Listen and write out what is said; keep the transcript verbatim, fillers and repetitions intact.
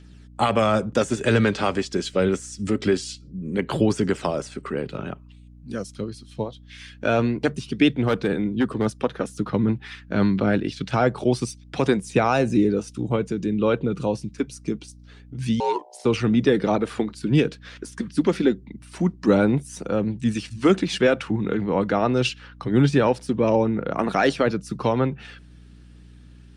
Aber das ist elementar wichtig, weil es wirklich eine große Gefahr ist für Creator, ja. Ja, das glaube ich sofort. Ähm, ich habe dich gebeten, heute in Ucommerce Podcast zu kommen, ähm, weil ich total großes Potenzial sehe, dass du heute den Leuten da draußen Tipps gibst, wie Social Media gerade funktioniert. Es gibt super viele Food-Brands, ähm, die sich wirklich schwer tun, irgendwie organisch Community aufzubauen, an Reichweite zu kommen.